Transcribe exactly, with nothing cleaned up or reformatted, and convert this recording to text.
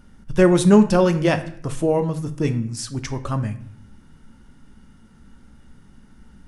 but there was no telling yet the form of the things which were coming.